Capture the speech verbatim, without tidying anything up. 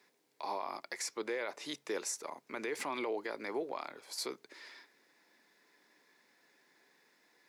har exploderat hittills då. Men det är från låga nivåer. Så